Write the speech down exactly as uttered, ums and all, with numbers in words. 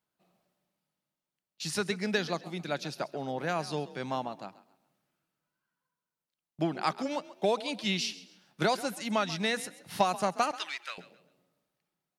Și să te gândești la cuvintele acestea, onorează-o pe mama ta. Bun, acum, cu ochii închiși, vreau să-ți imaginezi fața tatălui tău.